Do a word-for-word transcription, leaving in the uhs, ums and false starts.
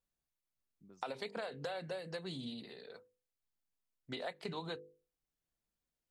على بالظبط. فكره ده ده ده بي بيأكد وجهه